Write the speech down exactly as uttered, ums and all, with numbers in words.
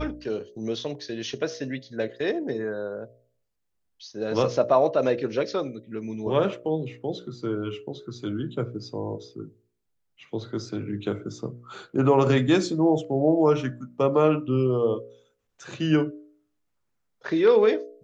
Hulk. Il me semble que c'est, je sais pas si c'est lui qui l'a créé, mais euh, c'est- ça Ouais, s'apparente à Michael Jackson, le ouais, moonwalk. je pense, je pense que c'est, je pense que c'est lui qui a fait ça, hein. C'est- Je pense que c'est lui qui a fait ça. Et dans le reggae, sinon, en ce moment, moi, j'écoute pas mal de euh, trio. Trio, oui.